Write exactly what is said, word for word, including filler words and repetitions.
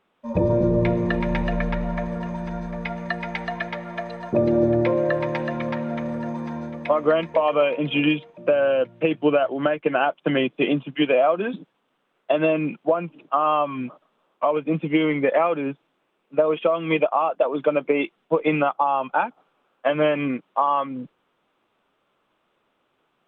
My grandfather introduced the people that were making the app to me to interview the elders. And then once um, I was interviewing the elders, they were showing me the art that was going to be put in the um, app. And then um,